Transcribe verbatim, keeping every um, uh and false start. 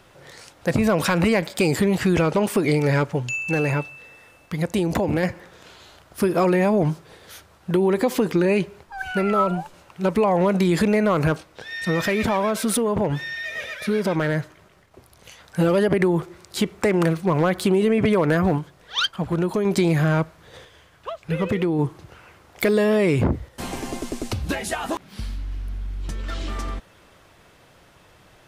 แต่ที่สำคัญถ้าอยากเก่งขึ้นคือเราต้องฝึกเองเลยครับผมนั่นเลยครับเป็นคติของผมนะฝึกเอาเลยครับผมดูแล้วก็ฝึกเลยแน่นอนรับรองว่าดีขึ้นแน่นอนครับสำหรับใครที่ท้อก็สู้ๆครับผมสู้ต่อไปนะเราก็จะไปดูคลิปเต็มกันหวังว่าคลิปนี้จะมีประโยชน์นะผมขอบคุณทุกคนจริงๆครับแล้วก็ไปดูกันเลย